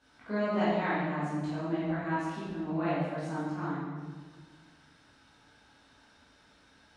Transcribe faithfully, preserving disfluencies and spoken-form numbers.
Girl that Harry has in tow may perhaps keep him away for some time.